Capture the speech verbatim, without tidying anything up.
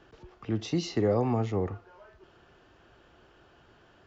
включи сериал мажор